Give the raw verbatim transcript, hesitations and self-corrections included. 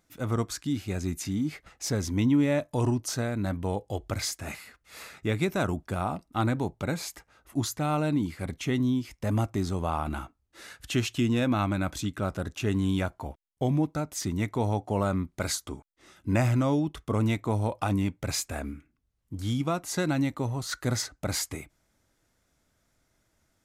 V evropských jazycích se zmiňuje o ruce nebo o prstech. Jak je ta ruka anebo prst v ustálených rčeních tematizována? V češtině máme například rčení jako omotat si někoho kolem prstu, nehnout pro někoho ani prstem, dívat se na někoho skrz prsty.